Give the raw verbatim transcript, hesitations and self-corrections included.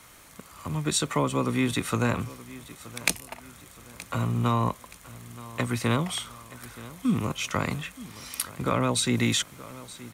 I'm a bit surprised why they've used it for them and not everything else. Hmm, that's strange. We've got our L C D